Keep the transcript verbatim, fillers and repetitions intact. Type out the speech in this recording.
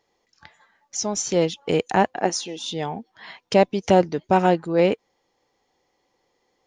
Son siège est à Asunción, capitale du Paraguay.